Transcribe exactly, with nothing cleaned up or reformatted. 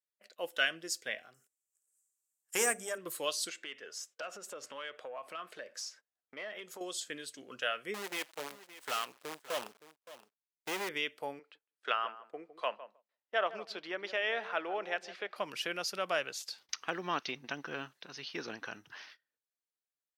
auf deinem Display an. Reagieren, bevor es zu spät ist. Das ist das neue PowerFlam Flex. Mehr Infos findest du unter w w w punkt flam punkt com. w w w punkt flam punkt com. Ja, doch nur zu dir, Michael. Hallo und herzlich willkommen. Schön, dass du dabei bist. Hallo Martin, danke, dass ich hier sein kann.